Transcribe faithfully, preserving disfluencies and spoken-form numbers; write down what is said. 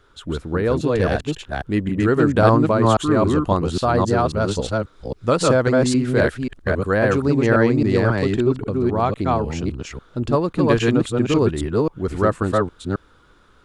with rails attached, may be driven down by screws upon the sides of the vessel, thus having the effect of gradually narrowing the amplitude of the rocking motion until a condition of stability with reference